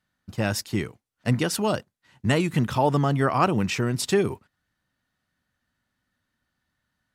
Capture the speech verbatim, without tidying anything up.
Cast Q. And guess what? Now you can call them on your auto insurance too.